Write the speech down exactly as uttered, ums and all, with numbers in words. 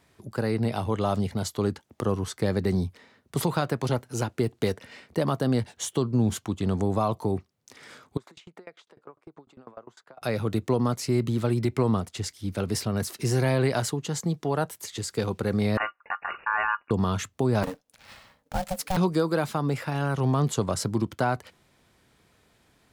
Ukrajiny a hodlá v nich nastolit proruské vedení. Posloucháte pořad Za pět pět. Tématem je sto dnů s Putinovou válkou. Uslyšíte, jak čte kroky Putinova Ruska a jeho diplomacie bývalý diplomat, český velvyslanec v Izraeli a současný poradce českého premiéra Tomáš Pojar. Leteckého geografa Michaela Romancova se budu ptát,